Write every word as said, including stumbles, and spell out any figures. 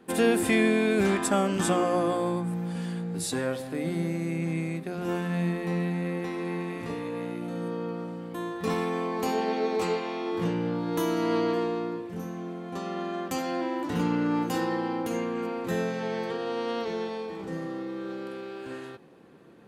A few tons of this earthly delight.